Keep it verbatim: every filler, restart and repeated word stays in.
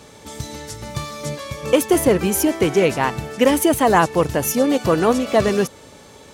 Este servicio te llega gracias a la aportación económica de nuestro